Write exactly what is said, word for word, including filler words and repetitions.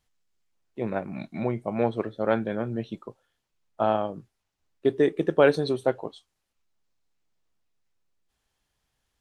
y un muy famoso restaurante, ¿no? En México. Ah, ¿qué te, qué te parecen sus tacos?